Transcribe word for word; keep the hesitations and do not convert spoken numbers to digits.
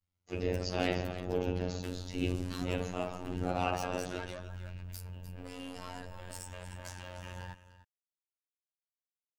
Zu der Zeit wurde das System mehrfach überarbeitet.